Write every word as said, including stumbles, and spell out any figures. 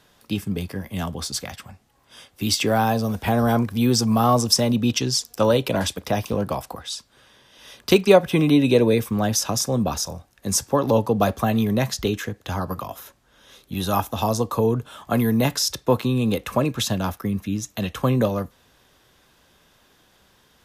Diefenbaker in Elbow, Saskatchewan. Feast your eyes on the panoramic views of miles of sandy beaches, the lake, and our spectacular golf course. Take the opportunity to get away from life's hustle and bustle and support local by planning your next day trip to Harbor Golf. Use off the Hosel code on your next booking and get twenty percent off green fees and a twenty dollars